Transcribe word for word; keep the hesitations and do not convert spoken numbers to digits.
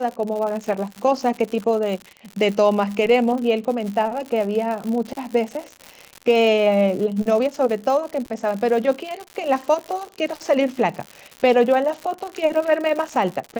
cómo van a ser las cosas, qué tipo de, de tomas queremos. Y él comentaba que había muchas veces que las novias sobre todo que empezaban, pero yo quiero que en la foto quiero salir flaca, pero yo en la foto quiero verme más alta,